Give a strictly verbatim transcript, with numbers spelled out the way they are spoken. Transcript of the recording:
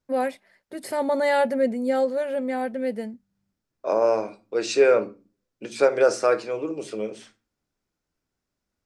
Var. Lütfen bana yardım edin. Yalvarırım yardım edin. Ah başım. Lütfen biraz sakin olur musunuz?